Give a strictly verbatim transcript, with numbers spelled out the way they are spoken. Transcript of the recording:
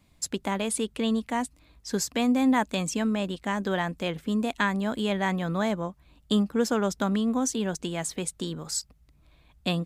Hospitales y clínicas suspenden la atención médica durante el fin de año y el año nuevo, incluso los domingos y los días festivos. En